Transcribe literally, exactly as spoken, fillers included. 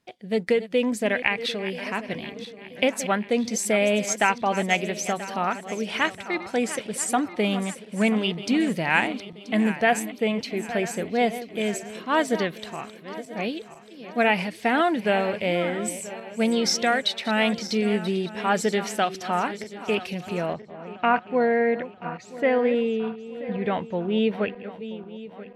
the good things that are actually happening. It's one thing to say, stop all the negative self-talk, but we have to replace it with something when we do that. And the best thing to replace it with is positive talk, right? What I have found, though, is when you start trying to do the positive self-talk, it can feel awkward or silly. You don't believe what you